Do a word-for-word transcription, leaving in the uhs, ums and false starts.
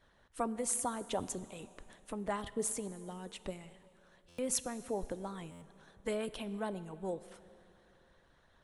From this side jumped an ape, from that was seen a large bear. Here sprang forth a lion, there came running a wolf.